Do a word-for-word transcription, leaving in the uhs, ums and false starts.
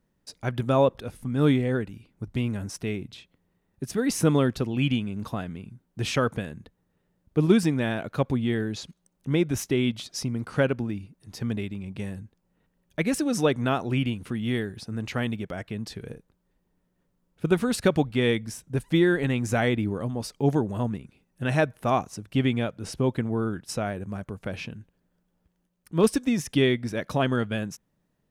I've developed a familiarity with being on stage. It's very similar to leading in climbing, the sharp end. But losing that a couple years made the stage seem incredibly intimidating again. I guess it was like not leading for years and then trying to get back into it. For the first couple gigs, the fear and anxiety were almost overwhelming, and I had thoughts of giving up the spoken word side of my profession. Most of these gigs at climber events